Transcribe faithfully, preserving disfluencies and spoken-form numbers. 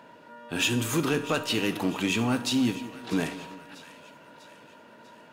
Je ne voudrais pas tirer de conclusion hâtive, mais